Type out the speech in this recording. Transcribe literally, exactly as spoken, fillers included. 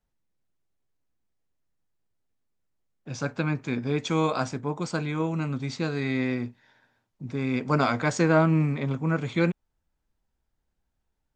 Exactamente. De hecho, hace poco salió una noticia de, de, bueno, acá se dan en algunas regiones